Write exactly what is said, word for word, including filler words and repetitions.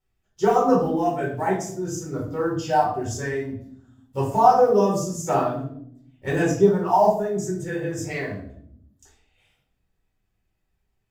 John the Beloved writes this in the third chapter, saying, "The Father loves the Son and has given all things into his hand.